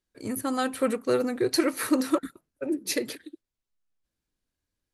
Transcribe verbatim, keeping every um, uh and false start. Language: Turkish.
İnsanlar çocuklarını götürüp fotoğraflarını çekiyor.